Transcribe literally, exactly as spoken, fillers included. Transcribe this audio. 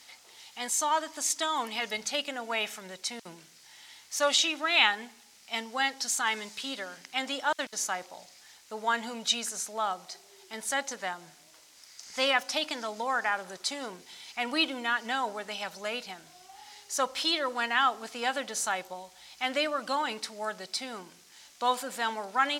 and saw that the stone had been taken away from the tomb. So she ran and went to Simon Peter and the other disciple, the one whom Jesus loved, and said to them, "They have taken the Lord out of the tomb, and we do not know where they have laid him." So Peter went out with the other disciple, and they were going toward the tomb. Both of them were running